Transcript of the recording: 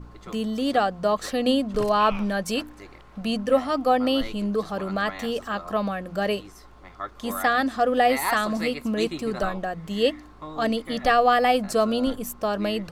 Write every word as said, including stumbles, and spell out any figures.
दिल्ली र दक्षिणी दोआब नजिक विद्रोह गर्ने हिन्दुहरूमाथि आक्रमण गरे, किसानहरूलाई सामूहिक मृत्युदण्ड दिए अनि इटावालाई जमिनी स्तरमै